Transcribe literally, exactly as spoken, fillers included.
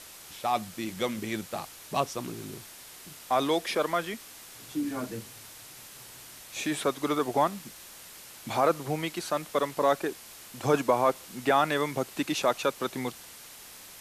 शांति, गंभीरता, बात समझ लो। आलोक शर्मा जी। श्री सद्गुरुदेव भगवान, भारत भूमि की संत परंपरा के ध्वज वाहक, ज्ञान एवं भक्ति की साक्षात प्रतिमूर्ति